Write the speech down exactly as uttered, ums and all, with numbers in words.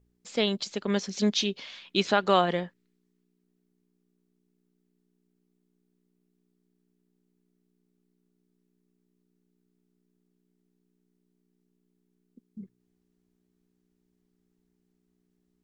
Sente, você começou a sentir isso agora.